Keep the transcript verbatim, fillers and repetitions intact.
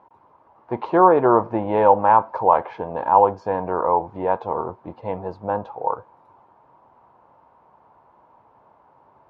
The curator of the Yale map collection, Alexander O. Vietor, became his mentor.